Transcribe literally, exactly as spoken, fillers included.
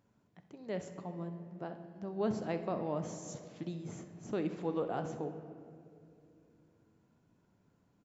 I think that's common, but the worst I got was fleas, so it followed us home.